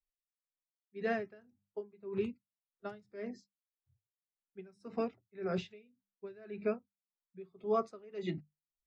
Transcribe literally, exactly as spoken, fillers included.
بداية قم بتوليد لاين سبيس من الصفر إلى العشرين، وذلك بخطوات صغيرة جدا.